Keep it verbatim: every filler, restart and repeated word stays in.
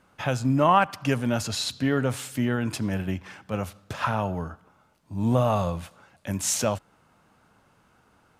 has not given us a spirit of fear and timidity, but of power, love, and self